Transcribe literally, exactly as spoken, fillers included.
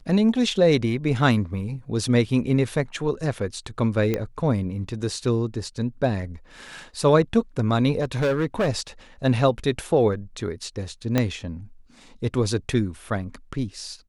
An English lady behind me was making ineffectual efforts to convey a coin into the still distant bag, so I took the money at her request and helped it forward to its destination. It was a two-franc piece.